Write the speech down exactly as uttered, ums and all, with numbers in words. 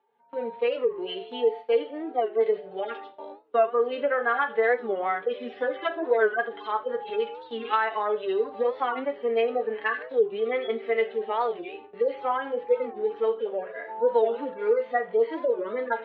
Unfavorably, he is Satan, but it is watchful. But believe it or not, there's more. If you search up the words at the top of the page, T I R U, you'll find it's the name of an actual demon in Finnish mythology. This drawing was given to a social order. The boy who drew it said this is a woman that